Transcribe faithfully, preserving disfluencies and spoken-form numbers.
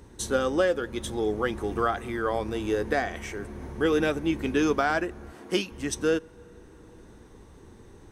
The leather gets a little wrinkled right here on the uh, dash. There's really nothing you can do about it. Heat just does